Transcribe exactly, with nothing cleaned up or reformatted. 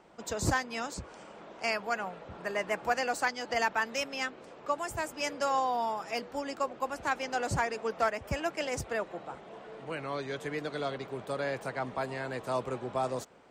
muchos años, eh, bueno, de, después de los años de la pandemia, ¿cómo estás viendo el público, cómo estás viendo los agricultores? ¿Qué es lo que les preocupa? Bueno, yo estoy viendo que los agricultores esta campaña han estado preocupados